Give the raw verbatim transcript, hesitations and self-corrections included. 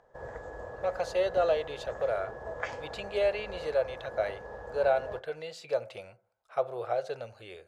माखासे दालाय दैसाफोरा मिथिंगायारि निजिरानि थाखाय गोरान बोथोरनि सिगांथिं हाब्रु हा जोनोम होयो।